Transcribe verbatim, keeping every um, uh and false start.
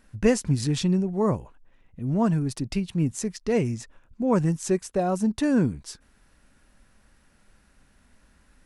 best musician in the world, and one who is to teach me in six days more than six thousand tunes.